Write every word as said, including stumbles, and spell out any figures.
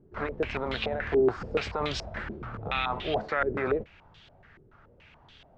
connected to the mechanical systems, um, also the electric